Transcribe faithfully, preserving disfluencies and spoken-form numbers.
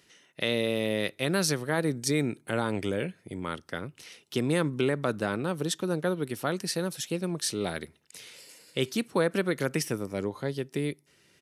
Ε, ένα ζευγάρι τζιν Wrangler, η μάρκα, και μία μπλε μπαντάνα βρίσκονταν κάτω από το κεφάλι της σε ένα αυτοσχέδιο μαξιλάρι. Εκεί που έπρεπε, κρατήστε τα, τα ρούχα, γιατί